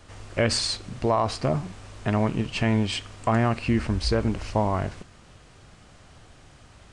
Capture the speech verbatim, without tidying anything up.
S Blaster, and I want you to change I R Q from seven to five.